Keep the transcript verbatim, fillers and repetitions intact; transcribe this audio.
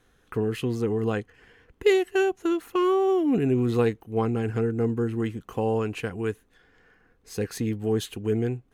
commercials that were like, pick up the phone. And it was like one nine hundred numbers where you could call and chat with sexy voiced women.